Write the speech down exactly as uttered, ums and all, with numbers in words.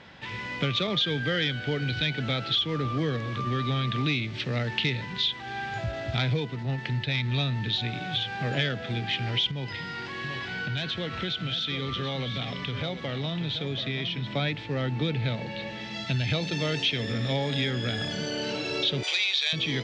But it's also very important to think about the sort of world that we're going to leave for our kids. I hope it won't contain lung disease or air pollution or smoking. And that's what Christmas seals are all about, to help our Lung Association fight for our good health and the health of our children all year round. So please answer your